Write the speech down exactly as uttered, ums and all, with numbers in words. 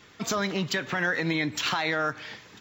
Selling inkjet printer in the entire